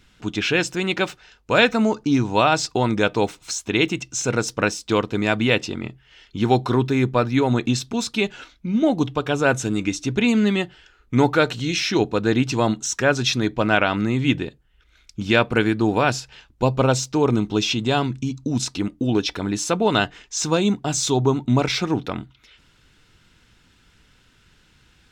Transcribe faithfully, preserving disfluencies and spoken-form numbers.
путешественников, поэтому и вас он готов встретить с распростертыми объятиями. Его крутые подъемы и спуски могут показаться негостеприимными, но как еще подарить вам сказочные панорамные виды? Я проведу вас по просторным площадям и узким улочкам Лиссабона своим особым маршрутом.